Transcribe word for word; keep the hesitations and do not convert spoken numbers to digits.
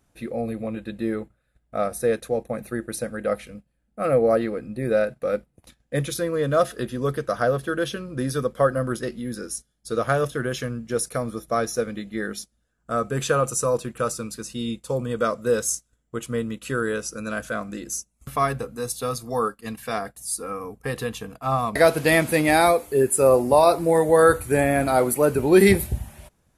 if you only wanted to do, uh, say, a twelve point three percent reduction. I don't know why you wouldn't do that, but interestingly enough, if you look at the Highlifter Edition, these are the part numbers it uses. So the Highlifter Edition just comes with five seventy gears. Uh, big shout out to Solitude Customs, because he told me about this, which made me curious, and then I found these. Verified that this does work, in fact, so pay attention. Um, I got the damn thing out. It's a lot more work than I was led to believe.